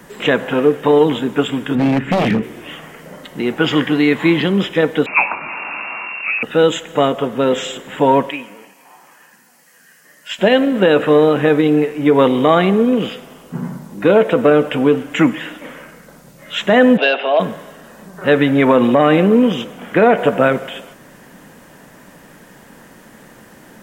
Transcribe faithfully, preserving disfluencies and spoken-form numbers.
chapter of Paul's Epistle to the Ephesians. The Epistle to the Ephesians, chapter three, the first part of verse fourteen. Stand therefore, having your loins girt about with truth. Stand therefore, having your loins girt about